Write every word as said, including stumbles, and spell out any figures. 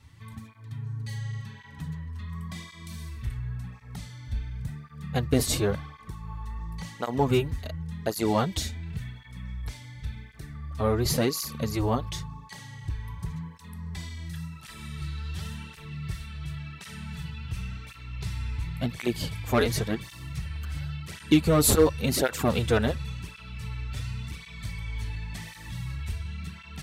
and paste here. Now moving as you want or resize as you want. And click for inserted. You can also insert from internet.